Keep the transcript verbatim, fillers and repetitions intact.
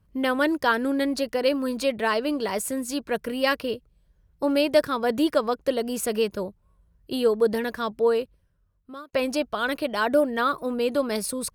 नवंनि क़ानूननि जे करे मुंहिंजे driving licence जी प्रक्रिया खे उमेद खां वधीक वक़्तु लॻी सघे थो। इहो ॿुधण खां पोइ मां पंहिंजे पाण खे ॾाढो नाउमेदो महसूसु